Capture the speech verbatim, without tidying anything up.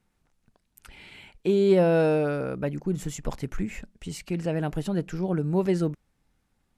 Et euh, bah, du coup, ils ne se supportaient plus, puisqu'ils avaient l'impression d'être toujours le mauvais objet.